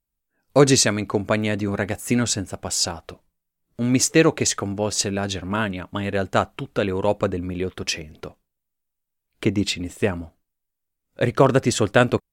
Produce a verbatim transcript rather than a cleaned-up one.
Oggi siamo in compagnia di un ragazzino senza passato, un mistero che sconvolse la Germania, ma in realtà tutta l'Europa del milleottocento. Che dici, iniziamo? Ricordati soltanto